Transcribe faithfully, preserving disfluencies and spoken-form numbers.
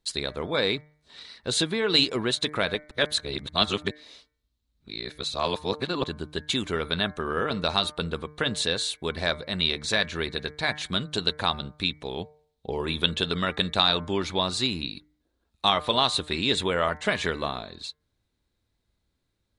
It's the other way. A severely aristocratic if the tutor of an emperor and the husband of a princess would have any exaggerated attachment to the common people, or even to the mercantile bourgeoisie. Our philosophy is where our treasure lies.